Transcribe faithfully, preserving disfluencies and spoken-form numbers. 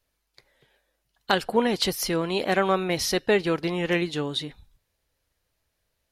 Alcune eccezioni erano ammesse per gli ordini religiosi.